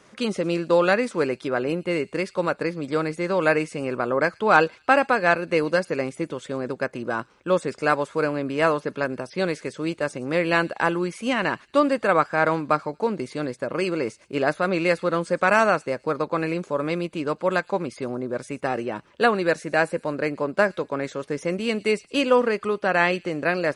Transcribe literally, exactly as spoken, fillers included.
quince mil dólares o el equivalente de tres coma tres millones de dólares en el valor actual para pagar deudas de la institución educativa. Los esclavos fueron enviados de plantaciones jesuitas en Maryland a Luisiana, donde trabajaron bajo condiciones terribles, y las familias fueron separadas de acuerdo con el informe emitido por la Comisión Universitaria. La universidad se pondrá en contacto con esos descendientes y los reclutará y tendrán las